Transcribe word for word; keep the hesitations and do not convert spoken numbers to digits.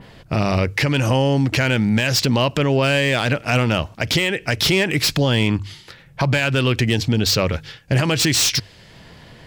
uh, coming home kind of messed them up in a way. I don't, I don't know. I can't, I can't explain how bad they looked against Minnesota and how much they str-